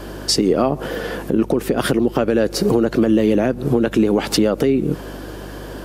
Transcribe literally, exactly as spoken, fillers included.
سيئة. نقول في آخر المقابلات هناك من لا يلعب، هناك اللي هو احتياطي.